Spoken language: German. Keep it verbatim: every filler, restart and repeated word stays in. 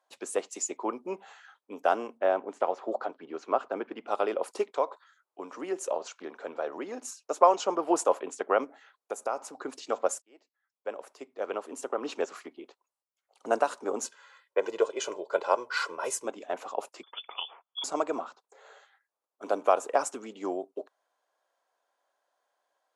bis sechzig Sekunden und dann äh, uns daraus Hochkant-Videos macht, damit wir die parallel auf TikTok und Reels ausspielen können, weil Reels, das war uns schon bewusst auf Instagram, dass da zukünftig noch was geht, wenn auf, TikTok, äh, wenn auf Instagram nicht mehr so viel geht. Und dann dachten wir uns, wenn wir die doch eh schon hochkant haben, schmeißen wir die einfach auf TikTok drauf. Das haben wir gemacht. Und dann war das erste Video, okay,